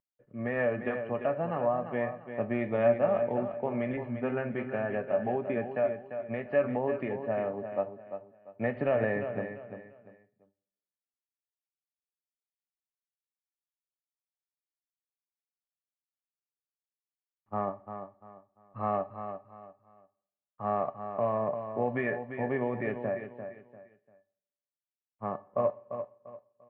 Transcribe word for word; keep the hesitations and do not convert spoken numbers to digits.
मैं जब छोटा था ना वहाँ पे तभी गया था, और उसको मिनी स्विट्जरलैंड भी कहा जाता है। बहुत ही अच्छा नेचर, बहुत ही अच्छा है उसका, नेचुरल है एकदम। हाँ हाँ हाँ हाँ, अ, वो भी वो भी बहुत ही अच्छा है। हाँ,